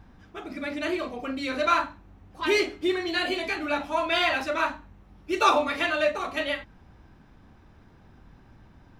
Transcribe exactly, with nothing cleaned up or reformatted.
มันคือมันคือหน้าที่ของผมคนเดียวใช่ป่ะพี่พี่ไม่มีหน้าที่ในการดูแลพ่อแม่แล้วใช่ป่ะพี่ตอบผมมาแค่นั้นเลยตอบแค่นี้